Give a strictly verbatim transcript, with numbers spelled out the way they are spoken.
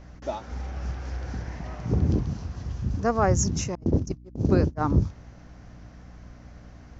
Да. Давай, изучай, тебе П дам.